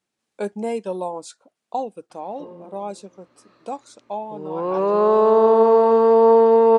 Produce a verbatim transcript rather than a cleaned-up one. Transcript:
It Nederlânsk alvetal reizget dochs ôf nei Atlantyk.